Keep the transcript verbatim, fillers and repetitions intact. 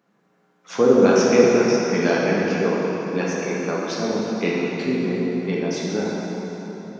Fueron las guerras de la religión las que causaron el declive de la ciudad.